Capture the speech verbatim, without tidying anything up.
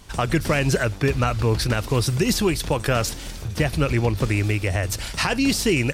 Our good friends at Bitmap Books, and of course this week's podcast, definitely one for the Amiga heads. Have you seen